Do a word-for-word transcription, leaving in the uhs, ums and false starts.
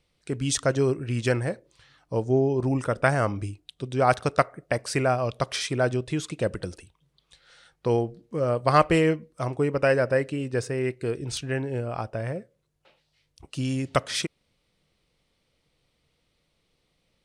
के बीच का जो रीजन है वो रूल करता है अम्भी। तो जो आज का तक टैक्सिला और तक्षशिला जो थी उसकी कैपिटल थी। तो वहाँ पे हमको ये बताया जाता है कि जैसे एक इंसिडेंट आता है कि तक्षशिला